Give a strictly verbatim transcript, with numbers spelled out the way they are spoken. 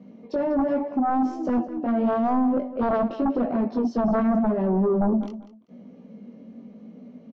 Kazakh Mustafayev est un club de hockey sur glace de la ville.